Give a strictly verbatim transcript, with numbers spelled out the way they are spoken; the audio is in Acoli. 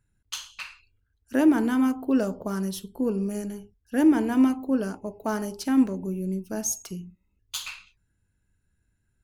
Rema Namakula okwanö ï cukul mënë? Rema Namakula okwanö ï Cambogo University.